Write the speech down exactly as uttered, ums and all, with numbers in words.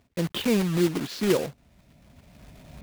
and Kane knew Lucille.